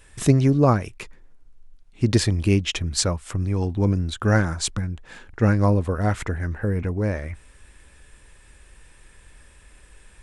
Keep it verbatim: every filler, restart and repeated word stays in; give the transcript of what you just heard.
thing you like." He disengaged himself from the old woman's grasp and, drawing Oliver after him, hurried away.